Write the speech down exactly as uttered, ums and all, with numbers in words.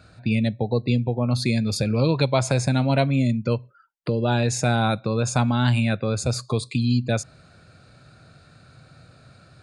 tiene poco tiempo conociéndose. Luego que pasa ese enamoramiento, toda esa, toda esa magia, todas esas cosquillitas